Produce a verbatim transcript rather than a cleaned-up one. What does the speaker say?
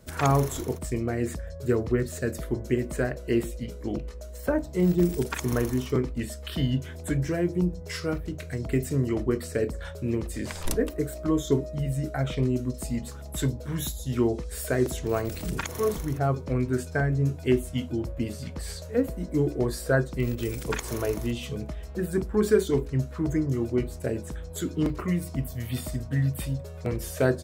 how to optimize your website for better S E O. Search engine optimization is key to driving traffic and getting your website noticed. Let's explore some easy actionable tips to boost your site's ranking. First, we have understanding S E O basics. S E O or search engine optimization is the process of improving your website to increase its visibility on search